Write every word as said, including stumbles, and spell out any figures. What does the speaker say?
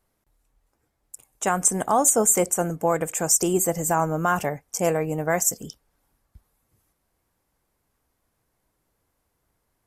Johnson also sits on the Board of Trustees at his alma mater, Taylor University.